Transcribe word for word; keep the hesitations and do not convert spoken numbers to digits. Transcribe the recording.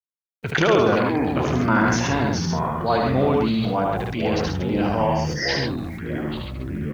A clothing of a man's hands, like molding what appears to be a half true.